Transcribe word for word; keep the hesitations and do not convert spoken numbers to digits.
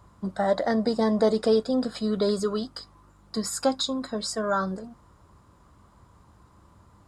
pad and began dedicating a few days a week to sketching her surroundings.